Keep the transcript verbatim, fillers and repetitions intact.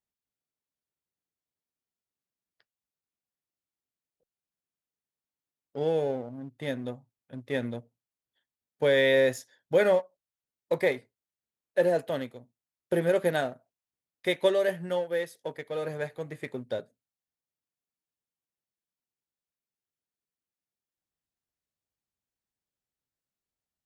Oh, entiendo, entiendo. Pues, bueno, okey, eres daltónico. Primero que nada, ¿qué colores no ves o qué colores ves con dificultad?